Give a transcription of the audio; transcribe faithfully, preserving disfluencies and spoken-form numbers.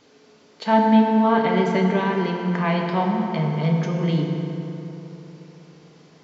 Chan Meng Wah Alexander, Lim Kay Tong and Andrew Lee.